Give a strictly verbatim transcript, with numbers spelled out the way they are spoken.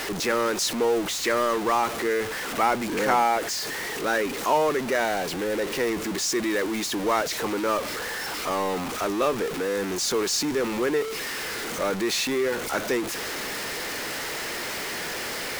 John Smokes, John Rocker, Bobby yeah. Cox, like all the guys, man, that came through the city that we used to watch coming up. Um, I love it, man. And so to see them win it uh, this year, I think